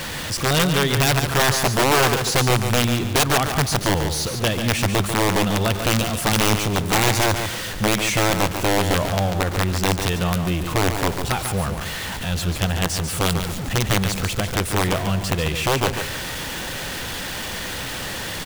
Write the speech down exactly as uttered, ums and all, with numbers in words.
Glenn, there you have it across the board, some of the bedrock principles that you should look for when electing a financial advisor. Make sure that those are all represented on the quote-unquote platform, as we kind of had some fun painting this perspective for you on today's show.